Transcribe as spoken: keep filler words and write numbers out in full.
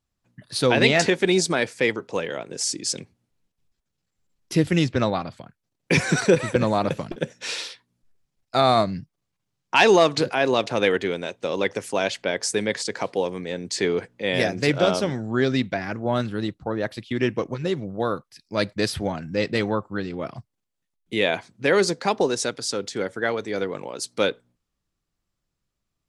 So I think Leanne, Tiffany's my favorite player on this season. Tiffany's been a lot of fun. It's been a lot of fun. Um, I loved I loved how they were doing that though. Like the flashbacks, they mixed a couple of them in too. And yeah, they've done um, some really bad ones, really poorly executed. But when they've worked like this one, they they work really well. Yeah, there was a couple this episode too. I forgot what the other one was, but